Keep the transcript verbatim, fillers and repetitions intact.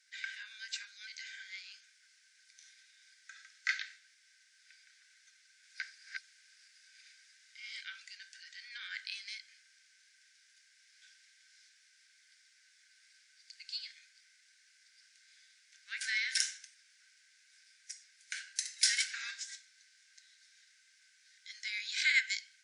how much I wanted to hang. And I'm going to put a knot in it. Again. Like that. Cut it off. And there you have it.